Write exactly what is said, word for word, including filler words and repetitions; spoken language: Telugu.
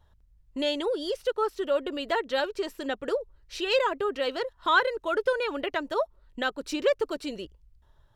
నేను ఈస్ట్ కోస్ట్ రోడ్డు మీద డ్రైవ్ చేస్తున్నప్పుడు షేర్ ఆటో డ్రైవర్ హారన్ కొడుతూనే ఉండటంతో నాకు చిర్రెత్తుకొచ్చింది.